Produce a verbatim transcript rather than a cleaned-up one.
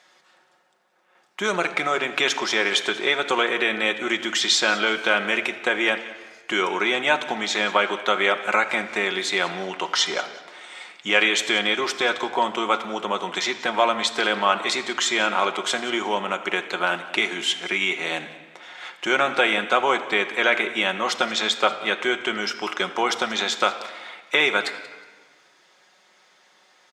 Työmarkkinoiden keskusjärjestöt eivät ole edenneet yrityksissään löytää merkittäviä työurien jatkumiseen vaikuttavia rakenteellisia muutoksia. Järjestöjen edustajat kokoontuivat muutama tunti sitten valmistelemaan esityksiään hallituksen ylihuomenna pidettävään kehysriiheen. Työnantajien tavoitteet eläkeiän nostamisesta ja työttömyysputken poistamisesta eivät